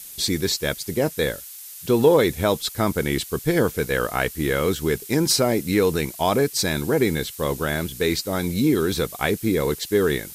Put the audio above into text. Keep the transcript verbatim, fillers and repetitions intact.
See the steps to get there. Deloitte helps companies prepare for their I P Os with insight-yielding audits and readiness programs based on years of I P O experience.